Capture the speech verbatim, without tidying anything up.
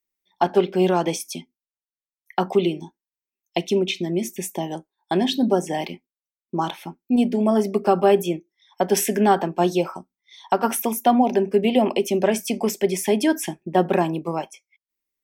а только и радости. Акулина. Акимыч на место ставил, а наш на базаре. Марфа. Не думалось бы, кабы один, а то с Игнатом поехал. А как с толстомордым кобелем этим, прости господи, сойдется, добра не бывать.